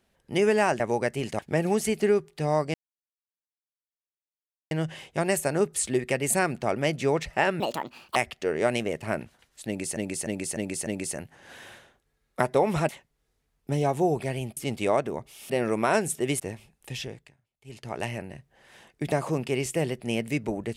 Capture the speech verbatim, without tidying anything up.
Nu vill Alda våga tillta, men hon sitter upptagen. Jag är nästan uppslukad i samtal med George Hamilton, actor, ja ni vet han, snyggisen, snyggisen, snyggisen, snyggisen, snyggisen. Att de hade, men jag vågar inte, inte jag då. Det är en romans, det visste, försöka tilltala henne. Utan sjunker istället ned vid bordet